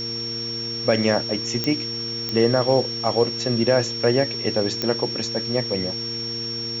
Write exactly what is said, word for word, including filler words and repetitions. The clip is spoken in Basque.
Baina, aitzitik, lehenago agortzen dira sprayak eta bestelako prestakinak baino.